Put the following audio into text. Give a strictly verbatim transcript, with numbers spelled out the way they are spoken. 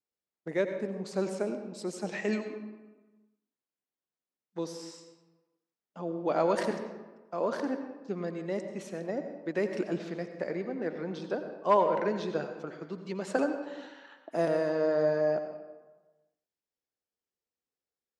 بجد المسلسل مسلسل حلو. بُص، هو أواخر أواخر التمانينات، تسعينات، بداية الألفينات تقريبًا الrange ده، آه الrange ده، في الحدود دي مثلًا. آآ